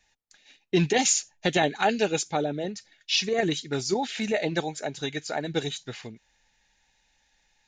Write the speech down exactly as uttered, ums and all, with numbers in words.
Indes hätte ein anderes Parlament schwerlich über so viele Änderungsanträge zu einem Bericht befunden.